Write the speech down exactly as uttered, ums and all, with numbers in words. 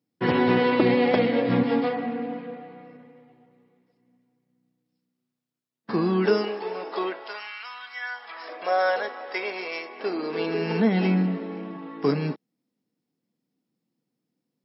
മാനത്തെ തൂമിന്നലിൻ